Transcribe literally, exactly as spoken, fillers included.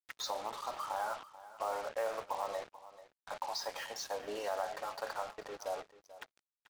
Son autre frère, Paul L. Browning, a consacré sa vie à la cartographie des Alpes.